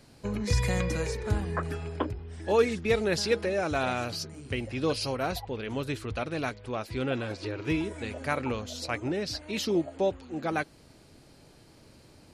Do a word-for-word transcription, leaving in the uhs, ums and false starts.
Hoy, viernes siete, a las veintidós horas, podremos disfrutar de la actuación en Asgerdi de Carlos Sagnés y su Pop Galactic.